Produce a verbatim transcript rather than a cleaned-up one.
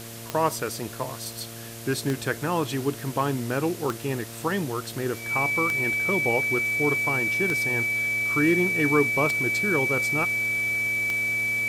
processing costs. This new technology would combine metal organic frameworks made of copper and cobalt with fortifying chitosan, creating a robust material that's not